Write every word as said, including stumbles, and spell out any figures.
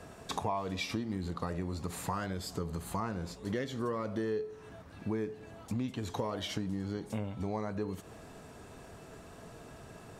quality street music. Like, it was the finest of the finest. The Gangsta Grill I did with Meek is quality street music. Mm. The one I did with